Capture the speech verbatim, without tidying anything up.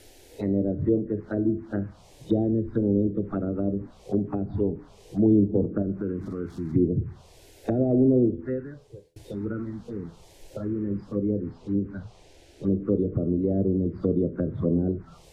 generación que está lista ya en este momento para dar un paso muy importante dentro de sus vidas. Cada uno de ustedes pues, seguramente trae una historia distinta, una historia familiar, una historia personal,